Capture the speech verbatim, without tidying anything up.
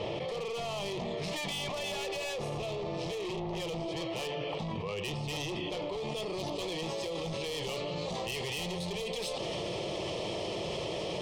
край, живи, моя Одесса, живи и расцветай. В Одессе такой народ, он весел живет, и где не встретишь